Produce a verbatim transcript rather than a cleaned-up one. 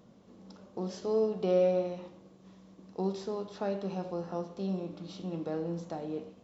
also there also try to have a healthy nutrition and balanced diet